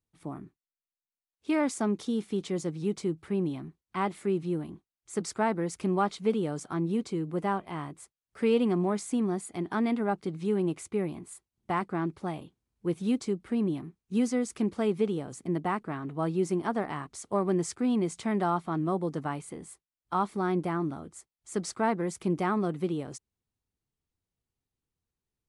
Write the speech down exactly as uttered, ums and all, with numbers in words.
form. Here are some key features of YouTube Premium: ad-free viewing. Subscribers can watch videos on YouTube without ads, creating a more seamless and uninterrupted viewing experience. Background play. With YouTube Premium, users can play videos in the background while using other apps or when the screen is turned off on mobile devices. Offline downloads. Subscribers can download videos